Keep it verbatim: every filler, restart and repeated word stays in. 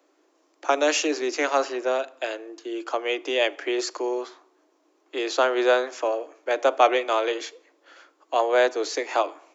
Partnerships between hospitals and the community and preschool is one reason for better public knowledge on where to seek help.